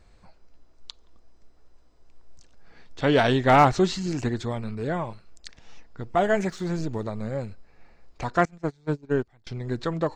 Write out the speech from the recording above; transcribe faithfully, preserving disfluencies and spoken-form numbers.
저희 아이가 소시지를 되게 좋아하는데요. 그 빨간색 소시지보다는 닭가슴살 소시지를 주는 게 좀 더